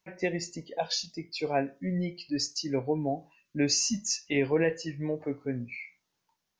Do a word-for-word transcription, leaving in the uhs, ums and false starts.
Caractéristique architecturale unique de style roman, le site est relativement peu connu.